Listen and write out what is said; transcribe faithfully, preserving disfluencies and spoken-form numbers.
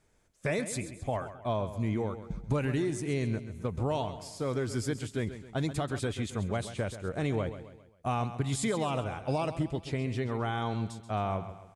fancy part of New York, but it is in the Bronx. So there's this interesting, I think Tucker says she's from Westchester. Anyway, um, but you see a lot of that. A lot of people changing around, uh,